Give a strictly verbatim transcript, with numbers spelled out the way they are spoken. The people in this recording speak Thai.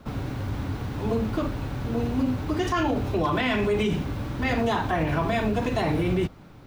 มึงก็มึงมึงมึงก็ช่างหัวแม่มึงไปดิแม่มึงอยากแต่งครับแม่มึงก็ไปแต่งเองดิ